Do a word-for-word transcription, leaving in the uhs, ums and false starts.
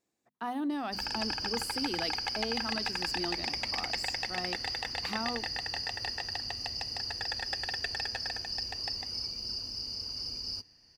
I don't know, I I'm we'll see, like, A, how much is this meal gonna cost, right? How